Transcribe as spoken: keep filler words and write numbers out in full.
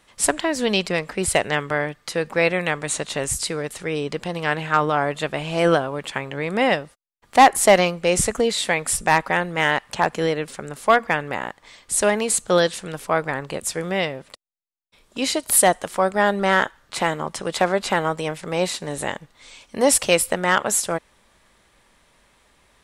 Sometimes we need to increase that number to a greater number such as two or three, depending on how large of a halo we're trying to remove. That setting basically shrinks the background matte calculated from the foreground matte, so any spillage from the foreground gets removed. You should set the foreground matte channel to whichever channel the information is in. In this case, the matte was stored